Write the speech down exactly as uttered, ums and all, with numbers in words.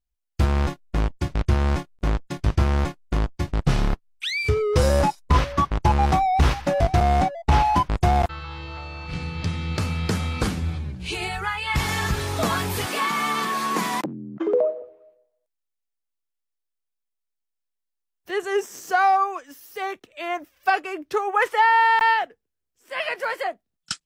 This is so sick and fucking twisted! Sick and twisted!